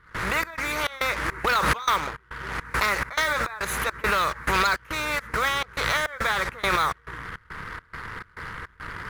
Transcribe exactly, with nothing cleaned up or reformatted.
Bigger G had with Obama. And everybody stepped it up. From my kids, grandkids, everybody came out.